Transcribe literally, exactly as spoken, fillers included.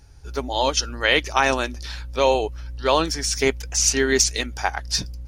demolished on Ragged Island, though dwellings escaped serious impact.